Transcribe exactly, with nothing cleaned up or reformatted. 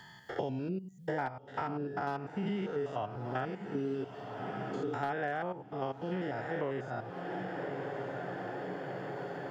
ผมอยากทำตามที่เคยสอนไว้คือสุดท้ายแล้วเราก็ไม่อยากให้บริษัท